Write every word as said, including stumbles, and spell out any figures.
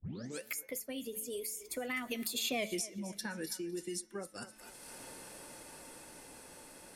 Nyx persuaded Zeus to allow him to share his immortality with his brother.